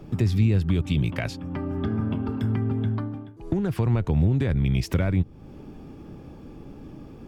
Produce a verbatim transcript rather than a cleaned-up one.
vías bioquímicas. Una forma común de administrar